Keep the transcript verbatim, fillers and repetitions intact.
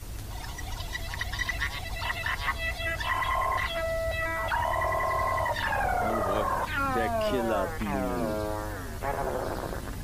Killer bean.